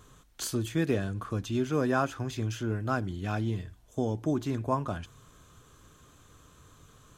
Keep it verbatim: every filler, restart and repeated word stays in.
此缺点可及热压成型式纳米压印或步进光感。